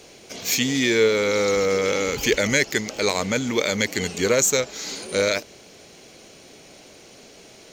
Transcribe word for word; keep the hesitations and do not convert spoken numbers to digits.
في في أماكن العمل وأماكن الدراسة.